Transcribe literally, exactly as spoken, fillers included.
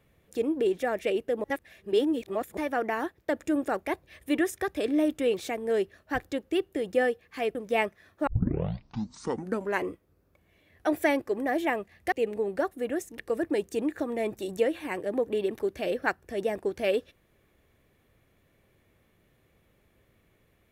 chính bị rò rỉ từ một cách miễn nhiệt ngọt. Thay vào đó, tập trung vào cách virus có thể lây truyền sang người hoặc trực tiếp từ dơi hay trung gian hoặc thực phẩm đông lạnh. Ông Phan cũng nói rằng các tìm nguồn gốc virus Covid mười chín không nên chỉ giới hạn ở một địa điểm cụ thể hoặc thời gian cụ thể.